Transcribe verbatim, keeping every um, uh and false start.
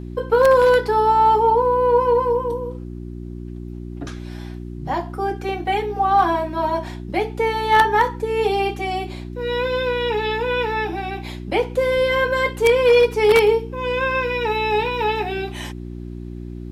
Bakote ben mwana bete ya matiti bete ya matiti